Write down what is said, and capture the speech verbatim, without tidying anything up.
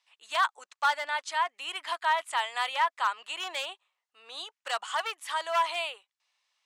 या उत्पादनाच्या दीर्घकाळ चालणाऱ्या कामगिरीने मी प्रभावित झालो आहे.